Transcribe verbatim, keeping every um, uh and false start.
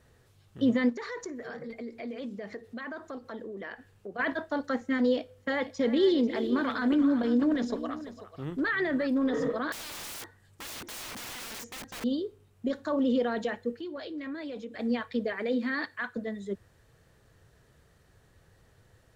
إذا انتهت العدة بعد الطلقة الأولى وبعد الطلقة الثانية فتبين المرأة منه بينونة صغرى. معنى بينونة صغرى بقوله راجعتك، وإنما يجب أن يعقد عليها عقدا زوجيا.